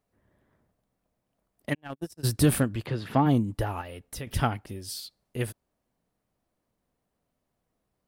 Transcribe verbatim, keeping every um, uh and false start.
And now this is different because Vine died. TikTok is, if